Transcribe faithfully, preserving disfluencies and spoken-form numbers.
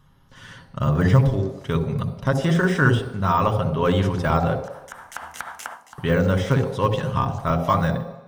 呃，纹声图这个功能，它其实是拿了很多艺术家的别人的摄影作品哈，它放在